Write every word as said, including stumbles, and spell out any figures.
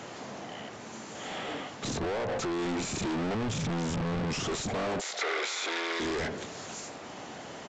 Сваты, седьмой сезон, шестнадцатая серия.